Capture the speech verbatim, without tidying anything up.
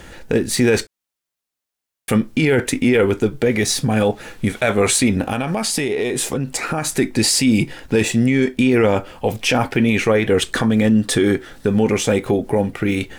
See this from ear to ear with the biggest smile you've ever seen. And I must say, it's fantastic to see this new era of Japanese riders coming into the Motorcycle Grand Prix